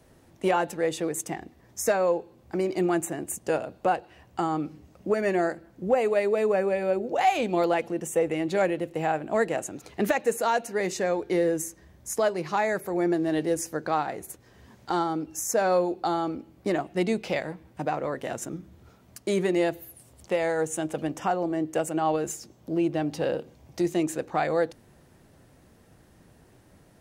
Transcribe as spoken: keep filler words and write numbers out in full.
the odds ratio is ten. So, I mean, in one sense, duh. But um, women are way, way, way, way, way, way, way more likely to say they enjoyed it if they have an orgasm. In fact, this odds ratio is slightly higher for women than it is for guys. Um, so, um, you know, they do care about orgasm, even if their sense of entitlement doesn't always lead them to do things that prioritize.